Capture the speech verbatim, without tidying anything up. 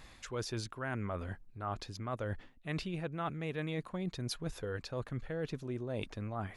which was his grandmother, not his mother, and he had not made any acquaintance with her till comparatively late in life.